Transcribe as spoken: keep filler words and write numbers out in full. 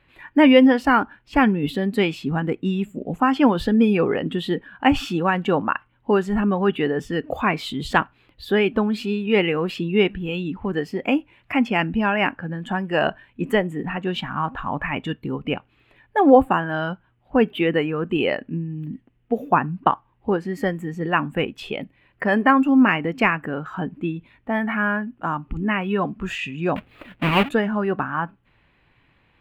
那原则上像女生最喜欢的衣服，我发现我身边有人就是哎喜欢就买，或者是他们会觉得是快时尚，所以东西越流行越便宜，或者是哎看起来很漂亮，可能穿个一阵子他就想要淘汰就丢掉。那我反而会觉得有点嗯不环保，或者是甚至是浪费钱。可能当初买的价格很低，但是它、呃、不耐用不实用，然后最后又把它